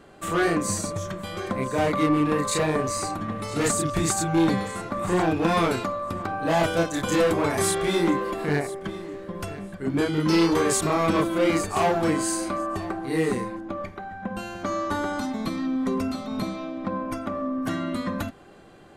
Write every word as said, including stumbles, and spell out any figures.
Friends, and God gave me another chance. Rest in peace to me, Chrome One. Laugh after death when I speak. Remember me with a smile on my face, always. Yeah.